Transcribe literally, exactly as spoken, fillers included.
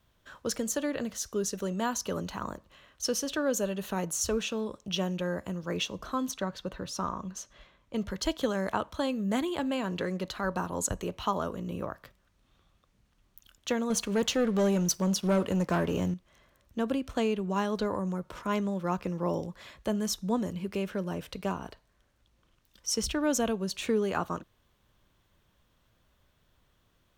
was considered an exclusively masculine talent, so Sister Rosetta defied social, gender, and racial constructs with her songs, in particular outplaying many a man during guitar battles at the Apollo in New York. Journalist Richard Williams once wrote in The Guardian, "Nobody played wilder or more primal rock and roll than this woman who gave her life to God." Sister Rosetta was truly avant.